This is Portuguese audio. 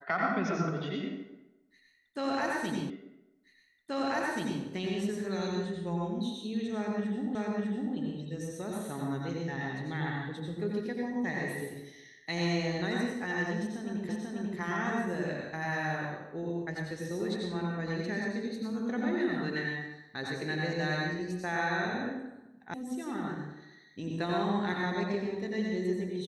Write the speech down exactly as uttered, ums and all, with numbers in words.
Acaba pensando pra ti? Tô assim, tô assim, tem os seus lados bons e os lados, ru- lados ruins da situação, na verdade, Marcos, porque o que que acontece? É, nós, a gente estando em, estando em casa, a- o- as pessoas que moram com a gente acham que a gente não está trabalhando, né? Acha que, na verdade, a gente está... Funciona. Então, acaba que muitas das vezes eu tenho que